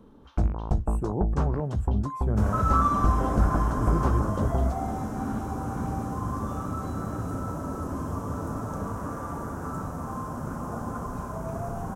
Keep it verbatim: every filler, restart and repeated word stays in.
Se replongeant dans son dictionnaire, faisait des révisions.